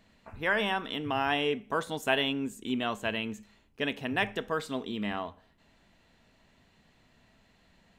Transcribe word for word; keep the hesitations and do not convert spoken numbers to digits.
Here I am in my personal settings, email settings, gonna connect a personal email.